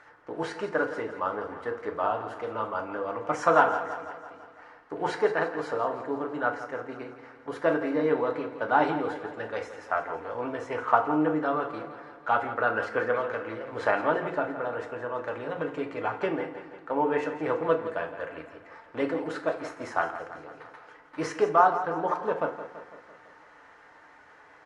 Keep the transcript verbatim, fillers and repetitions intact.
तो उसकी तरफ से इत्माम हुज्जत के बाद उसके ना मानने वालों पर सजा नाफिज की जाती है। तो उसके तहत वो सजा उनके ऊपर भी नाफिज कर दी गई। उसका नतीजा ये हुआ कि इब्तदा ही में उस फितने का इस्तिसाल हो गया। उनमें से खातून ने भी दावा किया, काफ़ी बड़ा लश्कर जमा कर लिया, मुसलमान ने भी काफ़ी बड़ा लश्कर जमा कर लिया था, बल्कि एक इलाके में कमोबेश अपनी हुकूमत भी कायम कर ली थी, लेकिन उसका इस्तिसाल कर दिया गया। इसके बाद फिर मुख्तलिफ